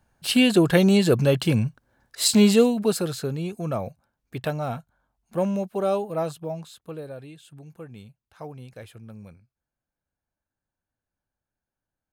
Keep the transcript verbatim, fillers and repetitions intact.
थि जौथाइनि जोबनायथिं, स्निजौ बोसोरसोनि उनाव बिथाङा ब्रह्मपुरआव राजबंश फोलेरारि सुबुंफोरनि थावनि गायसनदोंमोन।